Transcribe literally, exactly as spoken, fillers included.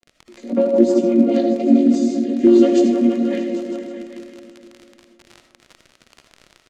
This team